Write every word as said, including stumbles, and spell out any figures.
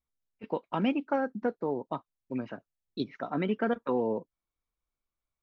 結構アメリカだと、あ、ごめんなさい。いいですか？アメリカだと、